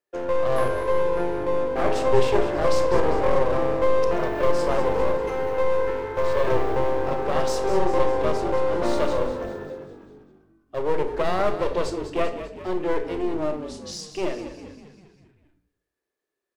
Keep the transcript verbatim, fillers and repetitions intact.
Um, Archbishop Gospel uh, Islam. So, a gospel that doesn't unsettle. A word of God that doesn't get under anyone's skin.